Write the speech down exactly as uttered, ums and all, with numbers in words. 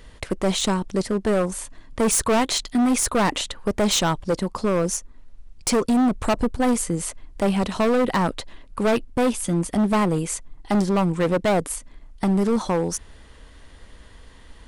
with their sharp little bills, they scratched and they scratched with their sharp little claws, till in the proper places they had hollowed out great basins and valleys, and long river beds, and little holes.